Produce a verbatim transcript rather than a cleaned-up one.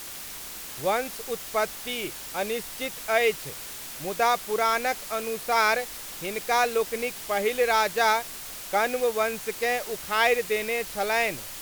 वंश उत्पत्ति अनिश्चित अछि, मुदा पुराणक अनुसार हिनका लोकनिक पहिल राजा कण्व वंशकेँ उखाड़ि देने छलनि।